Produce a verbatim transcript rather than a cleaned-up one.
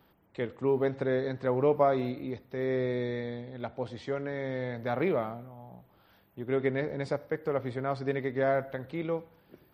que el club entre, entre a Europa y, y esté en las posiciones de arriba, ¿no? Yo creo que en, en ese aspecto el aficionado se tiene que quedar tranquilo.